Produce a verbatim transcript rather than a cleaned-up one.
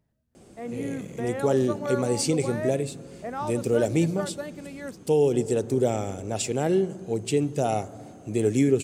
eh, en el cual hay más de cien ejemplares dentro de las mismas, todo de literatura nacional, ochenta de los libros